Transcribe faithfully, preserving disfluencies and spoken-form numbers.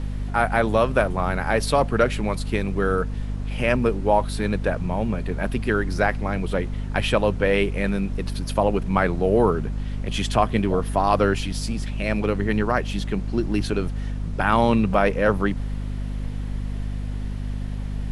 I, I love that line. I saw a production once, Ken, where Hamlet walks in at that moment, and I think your exact line was like, I shall obey, and then it's, it's followed with my lord, and she's talking to her father. She sees Hamlet over here, and you're right, she's completely sort of bound by every